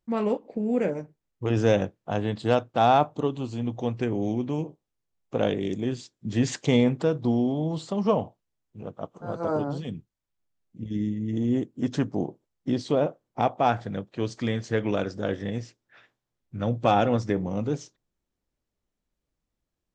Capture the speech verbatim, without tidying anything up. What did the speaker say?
Uma loucura. Pois é, a gente já está produzindo conteúdo para eles de esquenta do São João. Já está já tá Aham. produzindo. E, e, tipo, isso é a parte, né? Porque os clientes regulares da agência não param as demandas